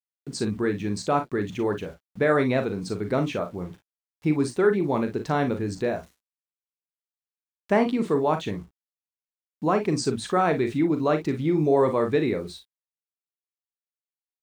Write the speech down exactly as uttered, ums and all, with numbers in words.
Hudson Bridge in Stockbridge, Georgia, bearing evidence of a gunshot wound. He was thirty-one at the time of his death. Thank you for watching. Like and subscribe if you would like to view more of our videos.